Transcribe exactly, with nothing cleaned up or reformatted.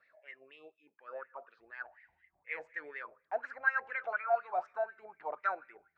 en mí y poder patrocinar este video. Antes que nada quiero aclarar algo bastante importante.